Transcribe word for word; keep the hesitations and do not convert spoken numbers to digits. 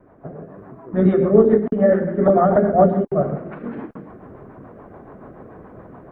मेरी अप्रोच इतनी है कि मैं वहां तक पहुंच नहीं पाता।